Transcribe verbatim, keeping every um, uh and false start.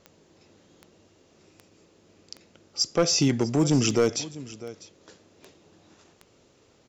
спасибо будем ждать